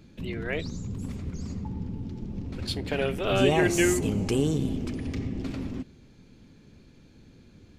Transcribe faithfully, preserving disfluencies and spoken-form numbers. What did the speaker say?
You right? Like some kind of uh, yes, your new. Indeed.